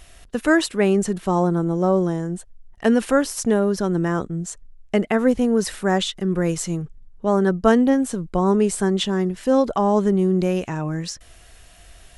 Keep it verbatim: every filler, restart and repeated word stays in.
The first rains had fallen on the lowlands, and the first snows on the mountains, and everything was fresh and bracing, while an abundance of balmy sunshine filled all the noonday hours.